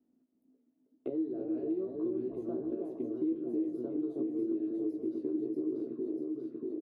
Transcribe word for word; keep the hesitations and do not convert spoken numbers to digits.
En la radio comienza a transmitir realizando su primera transmisión deportiva.